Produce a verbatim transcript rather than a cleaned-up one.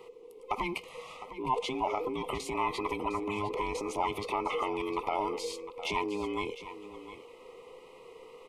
I think watching what happened to Christian Eriksen, I think when a real person's life is kind of hanging in the balance, genuinely,